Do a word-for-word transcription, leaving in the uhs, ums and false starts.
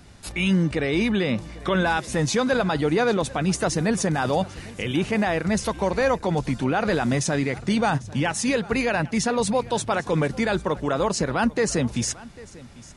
Increíble. Con la abstención de la mayoría de los panistas en el Senado, eligen a Ernesto Cordero como titular de la mesa directiva. Y así el P R I garantiza los votos para convertir al procurador Cervantes en fiscal.